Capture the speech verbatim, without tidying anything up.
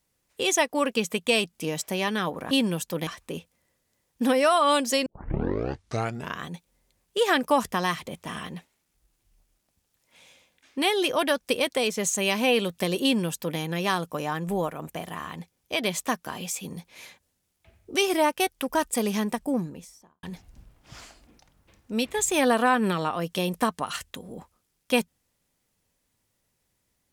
Isä kurkisti keittiöstä ja naura innostunehti. No joo, on siinä tänään. Ihan kohta lähdetään. Nelli odotti eteisessä ja heilutteli innostuneena jalkojaan vuoron perään, edes takaisin. Vihreä kettu katseli häntä kummissaan. Mitä siellä rannalla oikein tapahtuu? Kettu.